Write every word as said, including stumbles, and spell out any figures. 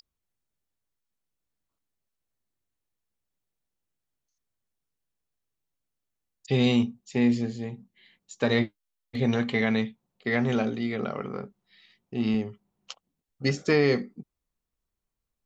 Sí, sí, sí, sí. Estaría genial que gane, que gane la liga, la verdad. Y, ¿viste?